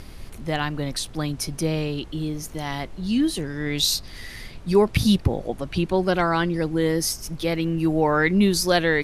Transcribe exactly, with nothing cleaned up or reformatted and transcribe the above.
that I'm going to explain today is that users, your people, the people that are on your list, getting your newsletter,